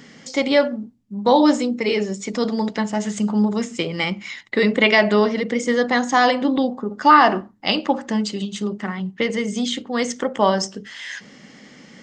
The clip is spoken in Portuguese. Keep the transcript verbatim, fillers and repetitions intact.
Teria boas empresas se todo mundo pensasse assim como você, né? Porque o empregador, ele precisa pensar além do lucro. Claro, é importante a gente lucrar. A empresa existe com esse propósito.